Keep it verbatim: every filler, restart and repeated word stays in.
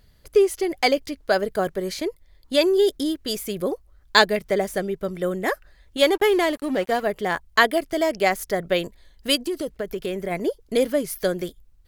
North eastern electric power corporation ఎన్ఈఈపీసీఓ, Agartala సమీపంలో ఉన్న ఎనభై నాలుగు మెగావాట్ల అగర్తల గ్యాస్ టర్బైన్ విద్యుదుత్పత్తి కేంద్రాన్ని నిర్వహిస్తోంది.